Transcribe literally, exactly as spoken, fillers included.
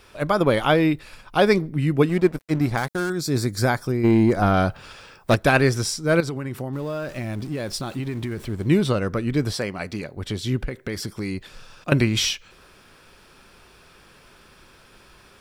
And by the way, I I think you, what you did with Indie Hackers is exactly uh, like that is this that is a winning formula. And yeah, it's not you didn't do it through the newsletter, but you did the same idea, which is you picked basically a niche.